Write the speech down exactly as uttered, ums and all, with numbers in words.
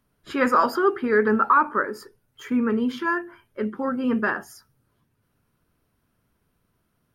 She has also appeared in the operas "Treemonisha" and "Porgy and Bess".